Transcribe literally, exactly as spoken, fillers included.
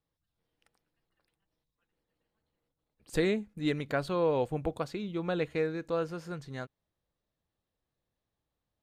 Sí, y en mi caso fue un poco así. Yo me alejé de todas esas enseñanzas